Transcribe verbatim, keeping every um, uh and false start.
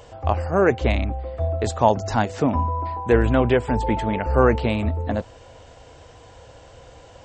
A hurricane is called a typhoon. There is no difference between a hurricane and a